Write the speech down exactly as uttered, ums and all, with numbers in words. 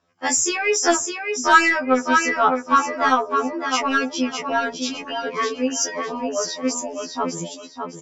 A series of series biographies about Father Alvin, tragic, and recent was recently published.